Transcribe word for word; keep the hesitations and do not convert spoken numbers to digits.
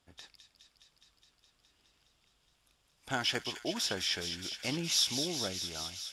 PowerShape will also show you any small radii